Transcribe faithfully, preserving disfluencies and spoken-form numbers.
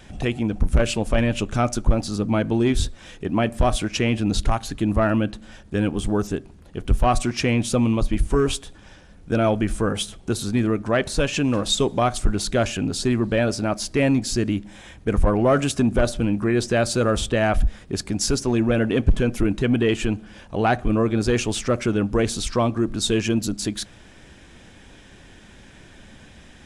taking the professional financial consequences of my beliefs, it might foster change in this toxic environment, then it was worth it. If to foster change someone must be first, then I will be first. This is neither a gripe session nor a soapbox for discussion. The city of Urbana is an outstanding city, but if our largest investment and greatest asset, our staff, is consistently rendered impotent through intimidation, a lack of an organizational structure that embraces strong group decisions, it seeks